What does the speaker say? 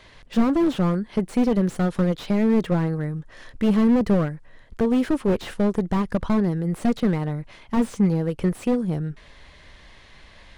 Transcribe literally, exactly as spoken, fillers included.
Jean Valjean had seated himself on a chair in the drawing-room, behind the door, the leaf of which folded back upon him in such a manner as to nearly conceal him.